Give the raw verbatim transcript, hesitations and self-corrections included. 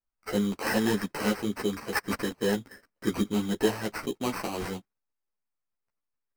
können keine Vitalfunktionen festgestellt werden, so geht man mit der Herzdruckmassage.